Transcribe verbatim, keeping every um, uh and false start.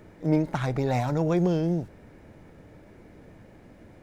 มิงตายไปแล้วนะเว้ยมึง